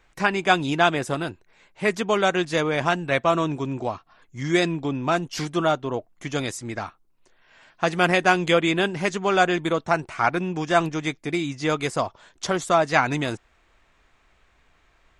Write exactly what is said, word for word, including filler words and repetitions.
타니강 이남에서는 헤즈볼라를 제외한 레바논군과 유엔군만 주둔하도록 규정했습니다. 하지만 해당 결의는 헤즈볼라를 비롯한 다른 무장 조직들이 이 지역에서 철수하지 않으면